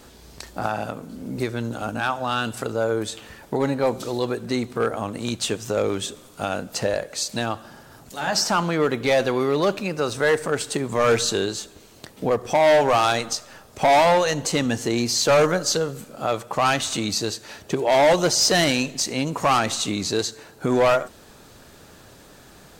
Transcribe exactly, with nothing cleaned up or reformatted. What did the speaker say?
uh, given an outline for those. We're going to go a little bit deeper on each of those uh, texts. Now, last time we were together, we were looking at those very first two verses where Paul writes, Paul and Timothy, servants of, of Christ Jesus, to all the saints in Christ Jesus who are